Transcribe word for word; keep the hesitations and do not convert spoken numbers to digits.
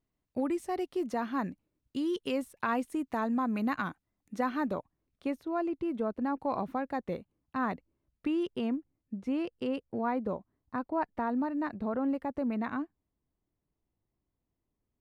ᱳᱰᱤᱥᱟ ᱨᱮᱠᱤ ᱡᱟᱦᱟᱱ E S I ᱥᱤ ᱛᱟᱞᱢᱟ ᱢᱮᱱᱟᱜᱼᱟ ᱡᱟᱦᱟᱸ ᱫᱚ ᱠᱮᱥᱩᱣᱟᱞᱤᱴᱤ ᱡᱚᱛᱱᱟᱣ ᱠᱚ ᱚᱯᱷᱟᱨ ᱠᱟᱛᱮ ᱟᱨ ᱯᱤᱮᱢᱡᱮᱮᱣᱟᱭ ᱫᱚ ᱟᱠᱚᱣᱟᱜ ᱛᱟᱞᱢᱟ ᱨᱮᱱᱟᱜ ᱫᱷᱚᱨᱚᱱ ᱞᱮᱠᱟᱛᱮ ᱢᱮᱱᱟᱜᱼᱟ ?